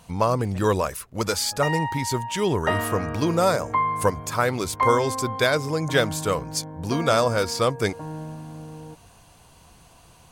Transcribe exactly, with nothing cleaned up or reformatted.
Mom in your life with a stunning piece of jewelry from Blue Nile. From timeless pearls to dazzling gemstones, Blue Nile has something